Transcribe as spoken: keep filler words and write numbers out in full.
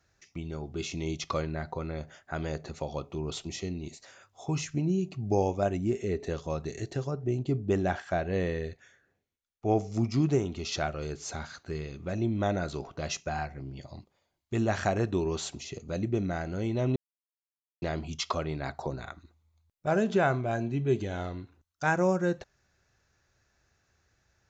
بینه و بشینه هیچ کاری نکنه همه اتفاقات درست میشه نیست. خوشبینی یک باور، یه اعتقاده، اعتقاد به اینکه بالاخره با وجود اینکه شرایط سخته ولی من از عهده‌اش برمیام، بالاخره درست میشه، ولی به معنای اینم نم هیچ کاری نکنم. برای جمع‌بندی بگم قراره